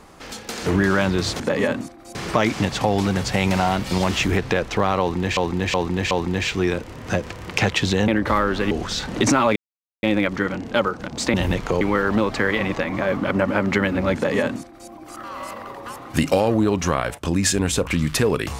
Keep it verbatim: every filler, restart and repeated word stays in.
The rear end is fighting, it's holding, it's hanging on. And once you hit that throttle, initial, initial, initial, initially that, that catches in. Standard cars, it's not like anything I've driven, ever. I'm standing in it, go anywhere, military, anything. I, I've never, haven't driven anything like that yet. The all-wheel drive Police Interceptor utility